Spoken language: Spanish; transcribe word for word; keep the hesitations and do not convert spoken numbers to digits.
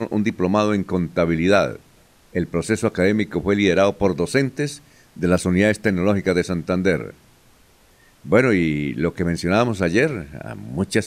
un diplomado en contabilidad. El proceso académico fue liderado por docentes de las unidades tecnológicas de Santander. Bueno, y lo que mencionábamos ayer, a muchas